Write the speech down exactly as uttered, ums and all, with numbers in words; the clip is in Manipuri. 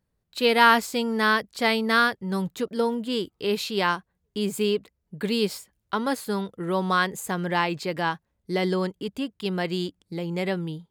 ꯆꯦꯔꯥꯁꯤꯡꯅ ꯆꯥꯏꯅꯥ, ꯅꯣꯡꯆꯨꯞꯂꯣꯝꯒꯤ ꯑꯦꯁꯤꯌꯥ, ꯏꯖꯤꯞꯠ, ꯒ꯭ꯔꯤꯁ ꯑꯃꯁꯨꯡ ꯔꯣꯃꯥꯟ ꯁꯥꯝꯔꯥꯖ꯭ꯌꯒ ꯂꯂꯣꯟ ꯏꯇꯤꯛꯀꯤ ꯃꯔꯤ ꯂꯩꯅꯔꯝꯃꯤ꯫